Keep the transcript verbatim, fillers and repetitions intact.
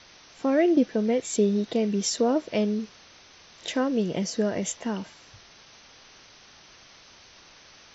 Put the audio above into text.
Foreign diplomats say he can be suave and charming as well as tough.